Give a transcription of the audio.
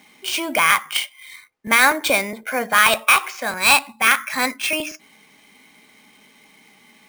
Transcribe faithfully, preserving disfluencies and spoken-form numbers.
Chugach Mountains provide excellent backcountry